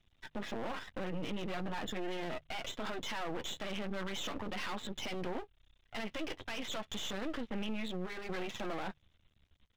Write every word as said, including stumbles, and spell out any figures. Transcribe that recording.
before, in any of the other nights we were there, at the hotel, which they have a restaurant called the House of Tandoor. And I think it's based off Dishoom because the menu's really, really similar.